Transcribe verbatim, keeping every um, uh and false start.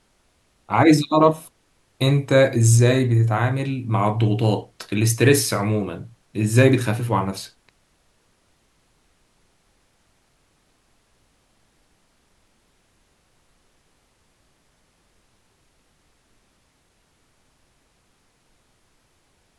عايز اعرف انت ازاي بتتعامل مع الضغوطات الاسترس عموما، ازاي بتخففه عن نفسك؟